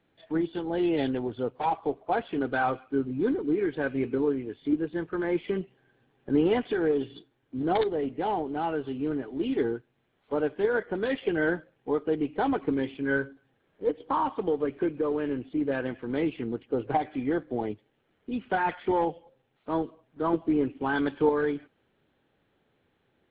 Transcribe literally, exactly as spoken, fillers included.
recently, and there was a thoughtful question about, do the unit leaders have the ability to see this information? And the answer is no, they don't, not as a unit leader. But if they're a commissioner, or if they become a commissioner, it's possible they could go in and see that information, which goes back to your point. Be factual. Don't, don't be inflammatory.